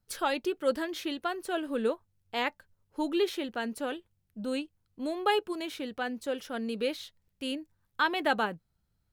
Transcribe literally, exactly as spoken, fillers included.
ছয়টি প্রধান শিল্পাঞ্চল হল এক হুগলি শিল্পাঞ্চল, দুই মুম্বই পুনে শিল্পাঞ্চল সন্নিবেশ, তিন আমেদাবাদ।